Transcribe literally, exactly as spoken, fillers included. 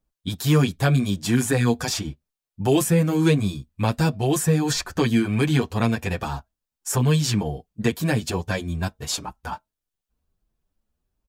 勢い民に重税を課し、暴政の上にまた暴政を敷くという無理を取らなければ、その維持もできない状態になってしまった。